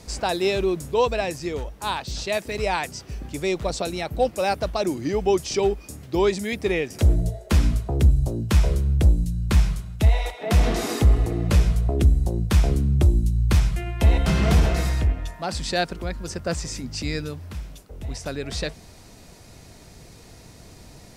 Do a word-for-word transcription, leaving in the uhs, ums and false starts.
Estaleiro do Brasil, a Scheffer Yachts, que veio com a sua linha completa para o Rio Boat Show dois mil e treze. Márcio Scheffer, como é que você está se sentindo? O estaleiro Scheffer